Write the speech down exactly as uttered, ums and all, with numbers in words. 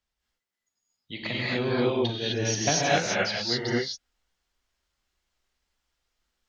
You can go to the center.